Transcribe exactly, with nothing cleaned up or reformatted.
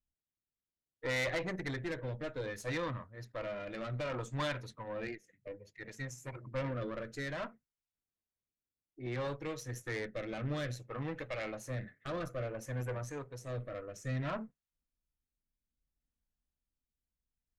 Eh, hay gente que le tira como plato de desayuno, es para levantar a los muertos, como dicen, para los que recién se están recuperando una borrachera, y otros este, para el almuerzo, pero nunca para la cena. Jamás para la cena, es demasiado pesado para la cena.